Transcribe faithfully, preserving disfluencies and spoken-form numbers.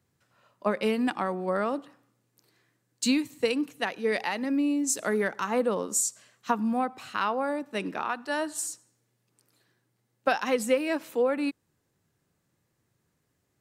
or in our world? Do you think that your enemies or your idols have more power than God does? But Isaiah forty